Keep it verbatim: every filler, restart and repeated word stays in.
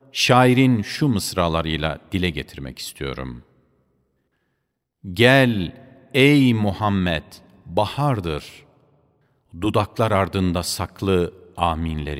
şairin şu mısralarıyla dile getirmek istiyorum. Gel ey Muhammed, bahardır, dudaklar ardında saklı aminlerin.